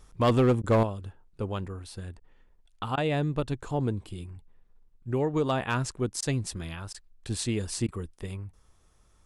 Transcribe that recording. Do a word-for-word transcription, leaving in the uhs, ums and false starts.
"Mother of God," the wanderer said, "I am but a common king, nor will I ask what saints may ask, to see a secret thing."